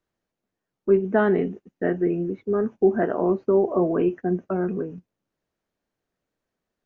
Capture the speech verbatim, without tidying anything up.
"We've done it," said the Englishman, who had also awakened early.